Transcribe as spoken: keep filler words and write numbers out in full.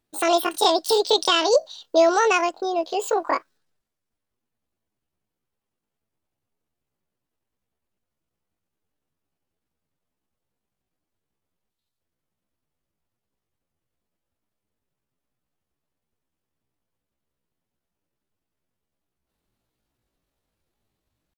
Ça en est sorti avec quelques caries, mais au moins on a retenu notre leçon, quoi.